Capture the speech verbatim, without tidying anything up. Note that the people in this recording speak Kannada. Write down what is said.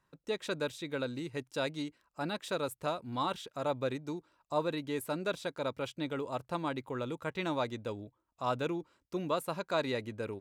ಪ್ರತ್ಯಕ್ಷದರ್ಶಿಗಳಲ್ಲಿ ಹೆಚ್ಚಾಗಿ ಅನಕ್ಷರಸ್ಥ ಮಾರ್ಷ್ ಅರಬ್ಬರಿದ್ದು, ಅವರಿಗೆ ಸಂದರ್ಶಕರ ಪ್ರಶ್ನೆಗಳು ಅರ್ಥಮಾಡಿಕೊಳ್ಳಲು ಕಠಿಣವಾಗಿದ್ದವು, ಆದರೂ ತುಂಬಾ ಸಹಕಾರಿಯಾಗಿದ್ದರು.